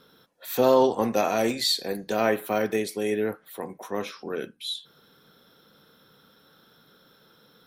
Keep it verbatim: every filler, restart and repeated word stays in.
fell on the ice and died five days later from crushed ribs.